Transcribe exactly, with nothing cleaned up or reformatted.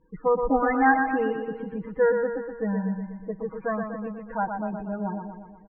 Before pouring out tea, it should be stirred with a spoon, that the strength of each cup may be alike.